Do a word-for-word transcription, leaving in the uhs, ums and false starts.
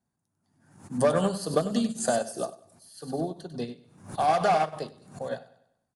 ਵਰੁਣ ਸੰਬੰਧੀ ਫੈਸਲਾ ਸਬੂਤ ਦੇ ਆਧਾਰ ਤੇ ਹੋਇਆ।